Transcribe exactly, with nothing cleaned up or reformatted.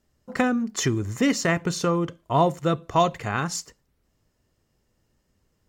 Welcome to this episode of the podcast